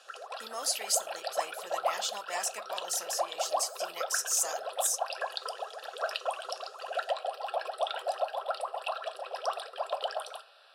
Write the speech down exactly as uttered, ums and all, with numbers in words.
He most recently played for the National Basketball Association's Phoenix Suns.